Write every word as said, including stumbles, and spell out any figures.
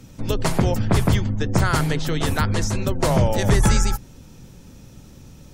looking for. Give you the time, make sure you're not missing the road. If it's easy